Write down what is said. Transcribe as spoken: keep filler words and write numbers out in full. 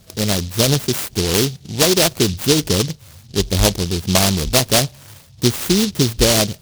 in our Genesis story, right after Jacob, with the help of his mom Rebekah, deceived his dad